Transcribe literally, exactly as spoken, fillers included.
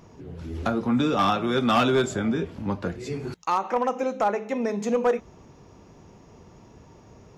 അതുകൊണ്ട് ആറുപേർ നാലുപേർ ചേർന്ന് മൊത്തം ആക്രമണത്തിൽ തലയ്ക്കും നെഞ്ചിനും പരി